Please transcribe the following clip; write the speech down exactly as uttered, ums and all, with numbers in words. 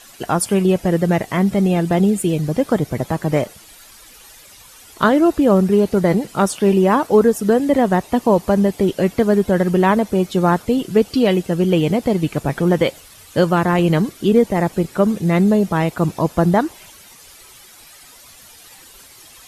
ஆஸ்திரேலிய பிரதமர் Anthony Albanese என்பது குறிப்பிடத்தக்கது. ஐரோப்பிய ஒன்றியத்துடன் ஆஸ்திரேலியா ஒரு சுதந்திர வர்த்தக ஒப்பந்தத்தை எட்டுவது தொடர்பிலான பேச்சுவார்த்தை வெற்றியளிக்கவில்லை என தெரிவிக்கப்பட்டுள்ளது. எவ்வாறாயினும் இரு தரப்பிற்கும் நன்மை பயக்கும் ஒப்பந்தம்